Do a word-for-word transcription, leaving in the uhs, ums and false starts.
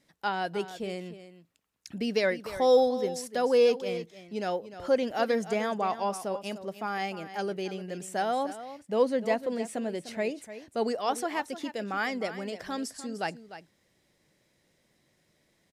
Uh, they uh, can... They can be very, be very cold, cold and stoic and, and, and you know, you know putting, putting others down while also amplifying and elevating themselves. themselves. Those are Those definitely, are definitely some of the traits. traits. But we also, but we have, also to have to keep in mind that when it comes to like